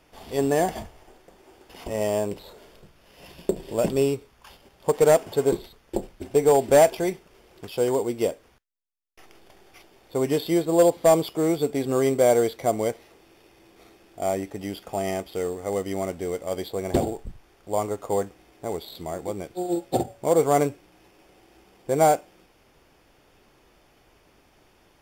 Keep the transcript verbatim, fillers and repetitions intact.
in there, and let me hook it up to this big old battery and show you what we get. So we just use the little thumb screws that these marine batteries come with. Uh, you could use clamps or however you want to do it. Obviously I'm going to have a longer cord. That was smart, wasn't it? Motor's running. They're not